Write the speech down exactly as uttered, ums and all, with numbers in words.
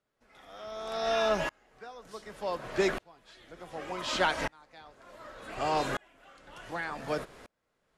Uh, Bella's looking for a big punch, looking for one shot to knock out um, Brown, but